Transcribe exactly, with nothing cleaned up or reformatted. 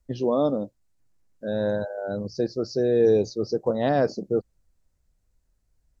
Joana. É, não sei se você, se você conhece.